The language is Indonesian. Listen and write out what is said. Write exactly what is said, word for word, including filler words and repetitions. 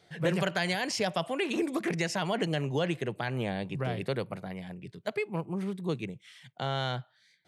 Dan banyak. Pertanyaan siapapun yang ingin bekerja sama dengan gue di kedepannya gitu. Right. Itu ada pertanyaan gitu. Tapi menurut gue gini. Uh,